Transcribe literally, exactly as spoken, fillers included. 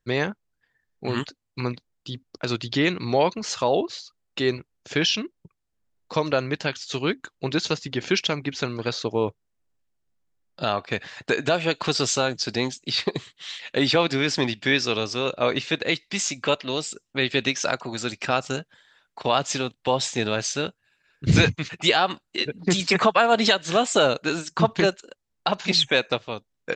Meer. Mhm. Und man, die, also die gehen morgens raus, gehen fischen, kommen dann mittags zurück und das, was die gefischt haben, gibt's dann im Restaurant. Ah, okay. Da, darf ich mal kurz was sagen zu Dings? Ich, ich hoffe, du wirst mir nicht böse oder so, aber ich finde echt ein bisschen gottlos, wenn ich mir Dings angucke, so die Karte. Kroatien und Bosnien, weißt du? So, die haben, die, die kommen einfach nicht ans Wasser. Das ist komplett abgesperrt davon.